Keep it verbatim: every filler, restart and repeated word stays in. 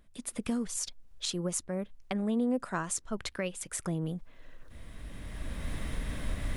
"It's the ghost," she whispered, and leaning across, poked Grace, exclaiming,